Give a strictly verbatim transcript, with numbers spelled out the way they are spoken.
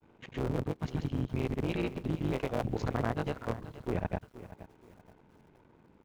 filmnya gue pasti mirip-mirip, jadi kayak bukan aja kalau aku ya